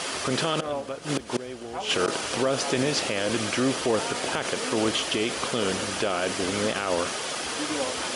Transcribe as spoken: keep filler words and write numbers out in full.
Quintana buttoned the gray wool shirt, thrust in his hand, and drew forth the packet for which Jake Clune had died within the hour.